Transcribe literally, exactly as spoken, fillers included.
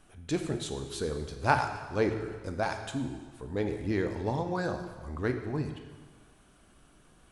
A different sort of sailing to that later, and that too for many a year, a long way off on great voyages.